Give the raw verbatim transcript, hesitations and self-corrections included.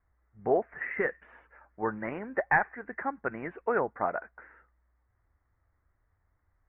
Both ships were named after the company's oil products.